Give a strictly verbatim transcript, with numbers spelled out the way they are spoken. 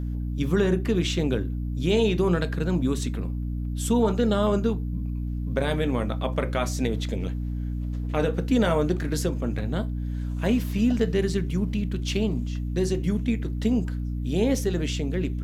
இவ்வளோ இருக்க விஷயங்கள் ஏன் இதுவும் நடக்கிறதுன்னு யோசிக்கணும். ஸோ வந்து நான் வந்து பிராமின் வேண்டாம், அப்பர் காஸ்ட்னே வச்சுக்கோங்களேன், அதை பற்றி நான் வந்து கிரிட்டிசைஸ் பண்ணுறேன்னா I feel that there is a duty to change, there is a duty to think. ஏன் சில விஷயங்கள் இப்படி